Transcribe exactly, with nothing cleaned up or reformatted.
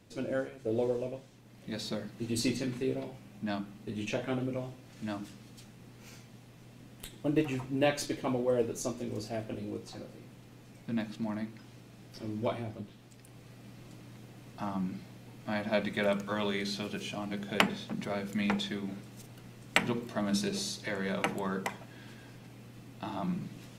area, the lower level? Yes, sir. Did you see Timothy at all? No. Did you check on him at all? No. When did you next become aware that something was happening with Timothy? The next morning. And what happened? Um, I had had to get up early so that Shonda could drive me to the premises area of work. Um,